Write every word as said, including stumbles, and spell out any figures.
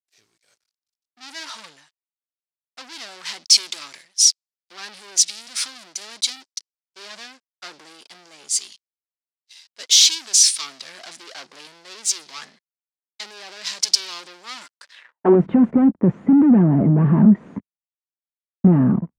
Here we go. Mother Holle. A widow had two daughters, one who was beautiful and diligent, the other ugly and lazy. But she was fonder of the ugly and lazy one, and the other had to do all the work, and was just like the Cinderella in the house. Now,